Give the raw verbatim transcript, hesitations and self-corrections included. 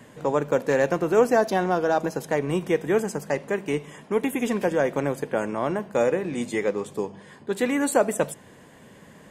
Cover करते रहते हैं। तो जरूर से आज चैनल में अगर आपने सब्सक्राइब नहीं किया तो जरूर से सब्सक्राइब करके नोटिफिकेशन का जो आइकॉन है उसे टर्न ऑन कर लीजिएगा दोस्तों। तो चलिए दोस्तों अभी सब